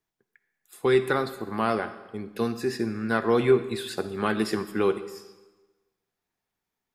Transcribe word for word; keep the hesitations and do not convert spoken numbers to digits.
Fue transformada entonces en un arroyo y sus animales en flores.